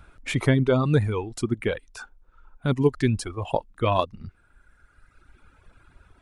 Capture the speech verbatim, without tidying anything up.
She came down the hill to the gate and looked into the hot garden.